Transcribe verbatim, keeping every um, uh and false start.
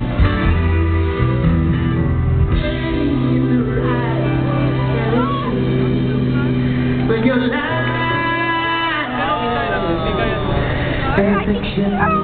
Perfection.